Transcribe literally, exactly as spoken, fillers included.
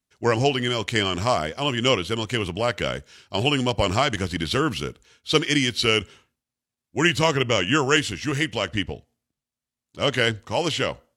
where I'm holding M L K on high. I don't know if you noticed, M L K was a black guy. I'm holding him up on high because he deserves it. Some idiot said, what are you talking about? You're a racist. You hate black people. Okay, call the show.